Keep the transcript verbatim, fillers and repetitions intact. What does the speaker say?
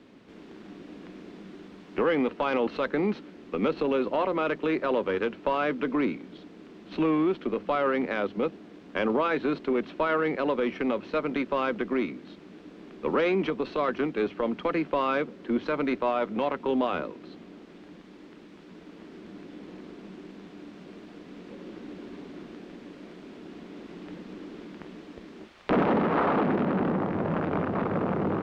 During the final seconds, the missile is automatically elevated five degrees, slews to the firing azimuth, and rises to its firing elevation of seventy-five degrees. The range of the Sergeant is from twenty-five to seventy-five nautical miles.